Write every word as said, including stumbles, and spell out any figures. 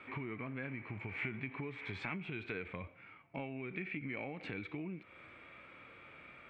Det kunne jo godt være, at vi kunne få flyttet det kursus til Samsø i stedet for. Og det fik vi overtalt skolen.